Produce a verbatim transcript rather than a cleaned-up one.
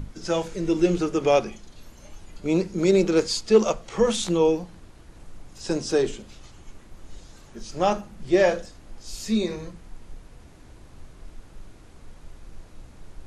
itself in the limbs of the body, mean, meaning that it's still a personal sensation. It's not yet seen